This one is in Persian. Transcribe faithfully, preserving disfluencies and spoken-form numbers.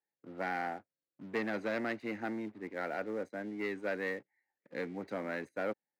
و به نظر من که همین قلعه رو اصلا یه ذره متمایزتر